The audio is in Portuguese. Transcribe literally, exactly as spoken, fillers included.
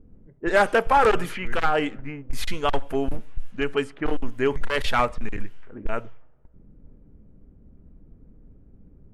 Ele até parou de ficar, de, de xingar o povo depois que eu dei o crash out nele, tá ligado?